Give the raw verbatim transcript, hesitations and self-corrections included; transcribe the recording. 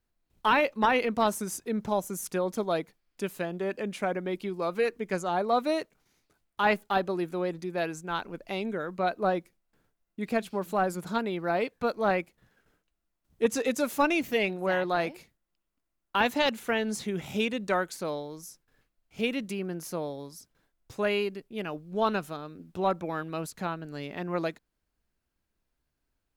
I my impulse is impulse is still to like defend it and try to make you love it because I love it. I I believe the way to do that is not with anger, but like you catch more flies with honey, right? But like it's it's a funny thing exactly. where like I've had friends who hated Dark Souls, hated Demon Souls, played, you know, one of them, Bloodborne most commonly, and were like,